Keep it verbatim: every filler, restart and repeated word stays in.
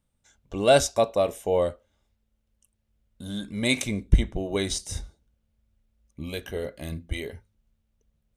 Bless Qatar for l- making people waste liquor and beer.